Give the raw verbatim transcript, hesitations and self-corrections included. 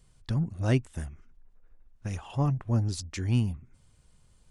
Don't like them. They haunt one's dreams.